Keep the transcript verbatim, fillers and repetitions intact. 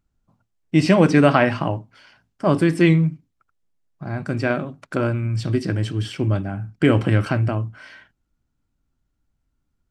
以前我觉得还好，但我最近好像更加跟兄弟姐妹出出门啊，被我朋友看到，